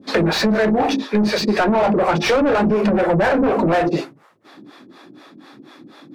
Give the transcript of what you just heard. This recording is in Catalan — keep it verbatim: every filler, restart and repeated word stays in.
Sembra sempre més necessitant la l'aprovació de la Junta de Govern del Col·legi.